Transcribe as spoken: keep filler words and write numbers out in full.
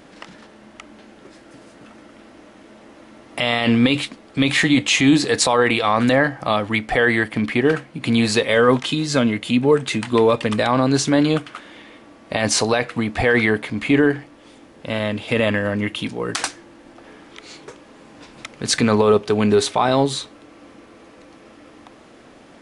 and make make sure you choose it's already on there. Uh, repair your computer. You can use the arrow keys on your keyboard to go up and down on this menu, and select repair your computer and hit enter on your keyboard. It's going to load up the Windows files.